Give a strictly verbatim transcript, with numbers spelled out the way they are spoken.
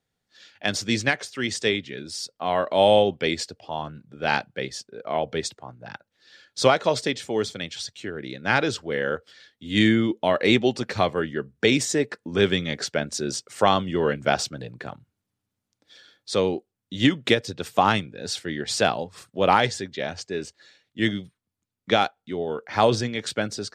And so these next three stages are all based upon that base, all based upon that. So I call stage four is financial security, and that is where you are able to cover your basic living expenses from your investment income. So you get to define this for yourself. What I suggest is you've got your housing expenses